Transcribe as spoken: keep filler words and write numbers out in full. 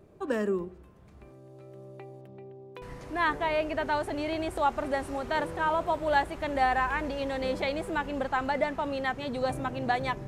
baru. Nah, kayak yang kita tahu sendiri nih swappers dan smooters, kalau populasi kendaraan di Indonesia ini semakin bertambah dan peminatnya juga semakin banyak.